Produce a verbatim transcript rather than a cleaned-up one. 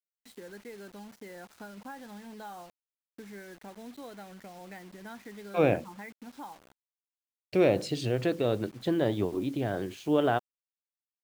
学的这个东西很快就能用到就是找工作当中，我感觉当时这个市对场还是挺好的。对，其实这个真的有一点说来。